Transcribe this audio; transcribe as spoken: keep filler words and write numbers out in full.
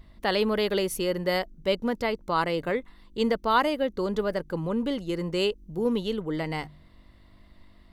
தலைமுறைகளைச் சேர்ந்த பெக்மடைட் பாறைகள் இந்த பாறைகள் தோன்றுவதற்கு முன்பில் இருந்தே பூமியில் உள்ளன.